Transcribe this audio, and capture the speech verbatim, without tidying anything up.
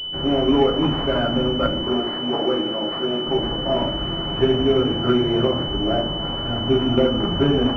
On Lower East Side, man, I'm about to go see your way, you know what I'm saying? Post um, J B L is great hustle, man. I'm just letting the business.